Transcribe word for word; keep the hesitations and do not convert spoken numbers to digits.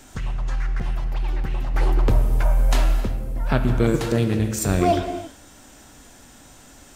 Happy birthday, Minixade.